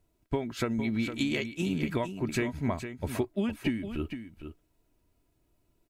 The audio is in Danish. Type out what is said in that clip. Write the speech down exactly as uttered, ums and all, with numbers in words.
punkt, som punkt, vi som jeg egentlig godt kunne tænke mig at få uddybet.